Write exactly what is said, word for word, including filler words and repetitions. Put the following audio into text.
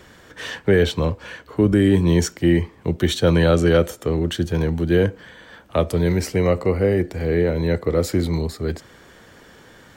Vieš no, chudý, nízky, upišťaný Aziat to určite nebude. A to nemyslím ako hejt, hej, ani ako rasizmus, veď